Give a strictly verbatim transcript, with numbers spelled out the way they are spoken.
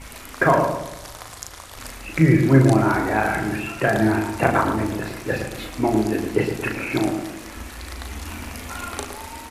Call. Excuse-moi mon langage, je suis tellement tabarnak de ce monde de destruction.